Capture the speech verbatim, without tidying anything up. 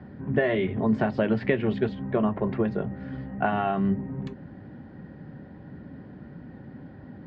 day on Saturday. The schedule's just gone up on Twitter. Um,